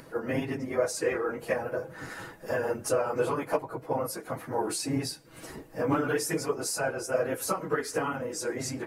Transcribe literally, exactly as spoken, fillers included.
are made in the U S A or in Canada, and um, there's only a couple components that come from overseas. And one of the nice things about this set is that if something breaks down in these, they're easy to